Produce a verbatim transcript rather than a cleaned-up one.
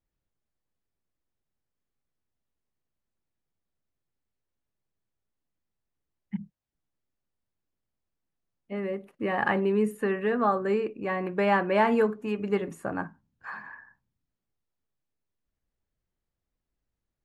Evet, yani annemin sırrı vallahi yani beğenmeyen yok diyebilirim sana.